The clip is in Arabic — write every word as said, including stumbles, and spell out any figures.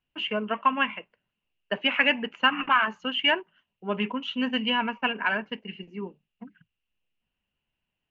السوشيال رقم واحد. ده في حاجات بتسمّع على السوشيال وما بيكونش نزل ليها مثلًا إعلانات في التلفزيون.